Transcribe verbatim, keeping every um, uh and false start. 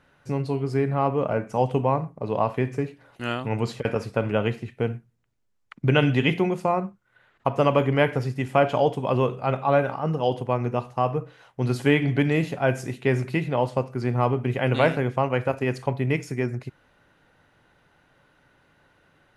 und so gesehen habe als Autobahn, also A vierzig. Und Ja. dann wusste ich halt, dass ich dann wieder richtig bin. Bin dann in die Richtung gefahren, habe dann aber gemerkt, dass ich die falsche Autobahn, also an, an eine andere Autobahn gedacht habe. Und deswegen bin ich, als ich Gelsenkirchen-Ausfahrt gesehen habe, bin ich eine Mhm. weitergefahren, weil ich dachte, jetzt kommt die nächste Gelsenkirchen.